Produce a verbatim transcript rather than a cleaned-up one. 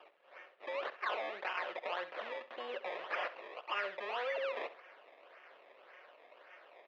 Our guide, our duty, and our glory.